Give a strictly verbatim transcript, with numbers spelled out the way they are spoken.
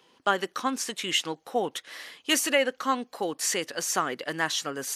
by the Constitutional Court. Yesterday, the Con Court set aside a nationalist